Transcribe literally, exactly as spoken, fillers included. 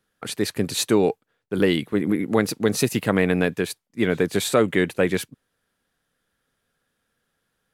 much this can distort the league. When when City come in and they're just, you know, they're just so good, they just